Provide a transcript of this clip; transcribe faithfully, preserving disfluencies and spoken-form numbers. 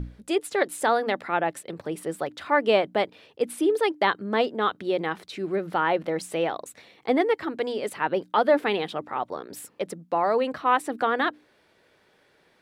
did start selling their products in places like Target, but it seems like that might not be enough to revive their sales. And then the company is having other financial problems. Its borrowing costs have gone up.